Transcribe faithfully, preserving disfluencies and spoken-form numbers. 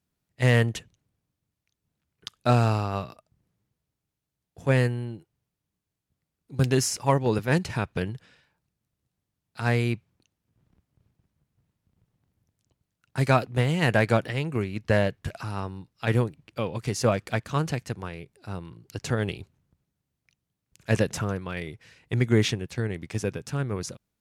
And uh, when when this horrible event happened, I I got mad. I got angry that um, I don't. Oh, okay. So I I contacted my um, attorney at that time, my immigration attorney, because at that time I was